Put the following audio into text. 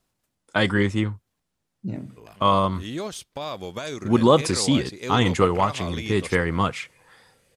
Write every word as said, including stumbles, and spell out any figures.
I agree with you. Yeah. Um, would love to see it. I enjoy watching him pitch very much.